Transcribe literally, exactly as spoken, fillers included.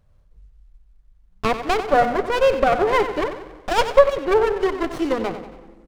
আপনার কর্মচারীর ব্যবহার তো একদমই গ্রহণযোগ্য ছিল না।